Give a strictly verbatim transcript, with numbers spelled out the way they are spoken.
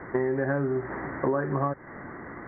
And it has a light behind.